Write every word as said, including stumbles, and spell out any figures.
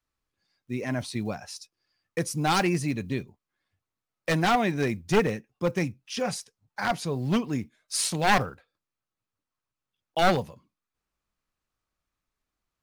the N F C West. It's not easy to do. And not only they did it, but they just absolutely slaughtered all of them.